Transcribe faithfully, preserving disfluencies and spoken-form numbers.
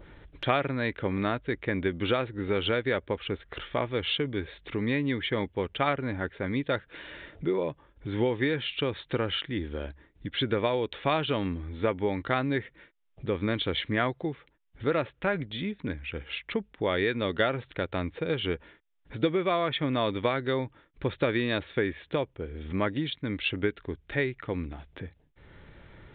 czarnej komnaty, kiedy brzask zarzewia poprzez krwawe szyby strumienił się po czarnych aksamitach, było złowieszczo straszliwe i przydawało twarzom zabłąkanych do wnętrza śmiałków wyraz tak dziwny, że szczupła jednogarstka tancerzy zdobywała się na odwagę postawienia swej stopy w magicznym przybytku tej komnaty.